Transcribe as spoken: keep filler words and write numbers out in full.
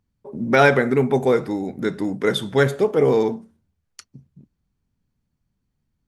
Va a depender un poco de tu, de tu presupuesto, pero